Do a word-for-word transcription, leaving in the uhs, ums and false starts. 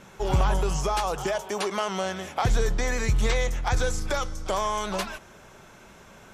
I dissolved, dapped it with my money. I just did it again, I just stepped on them.